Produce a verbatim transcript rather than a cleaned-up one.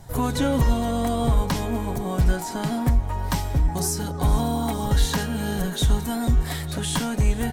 过就和我的疼，我是我是说的，都说你别。